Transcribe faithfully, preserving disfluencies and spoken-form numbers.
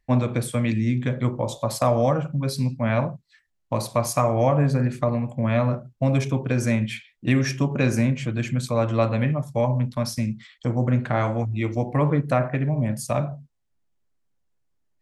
Quando a pessoa me liga, eu posso passar horas conversando com ela, posso passar horas ali falando com ela. Quando eu estou presente, eu estou presente, eu deixo meu celular de lado da mesma forma. Então, assim, eu vou brincar, eu vou rir, eu vou aproveitar aquele momento, sabe?